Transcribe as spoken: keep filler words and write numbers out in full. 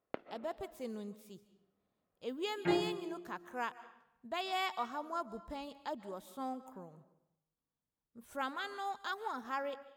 Ebepete no nti. Ewiem beye nyinu kakra, beye ohamu abupen aduoson kron. Mframa no aho ahare